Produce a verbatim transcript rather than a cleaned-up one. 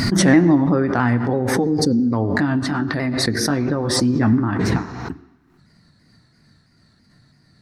請我去大埔豐順路間餐廳食西多士飲奶茶。